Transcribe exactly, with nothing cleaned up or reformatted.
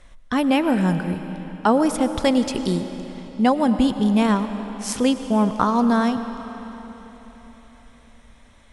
I never hungry, always had plenty to eat. No one beat me now, sleep warm all night.